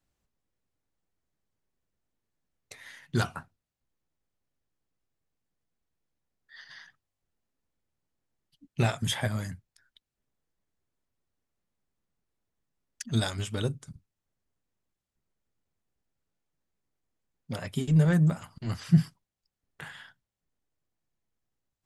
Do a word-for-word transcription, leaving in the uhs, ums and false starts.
لا. لا مش حيوان. لا مش بلد. ما اكيد نبات بقى.